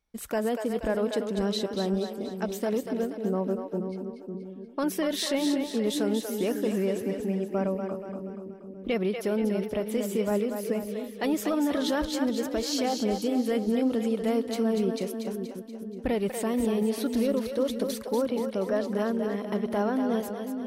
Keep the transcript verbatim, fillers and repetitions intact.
Предсказатели пророчат в нашей планете абсолютно новый путь. Он совершенен и лишен всех известных ныне пороков. Приобретенные в процессе эволюции, они словно ржавчина беспощадно день за днем разъедают человечество. Прорицания несут веру в то, что вскоре долгожданное, обетованное